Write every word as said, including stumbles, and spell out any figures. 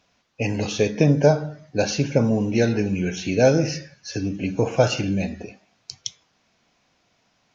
En los setenta, la cifra mundial de universidades se duplicó fácilmente.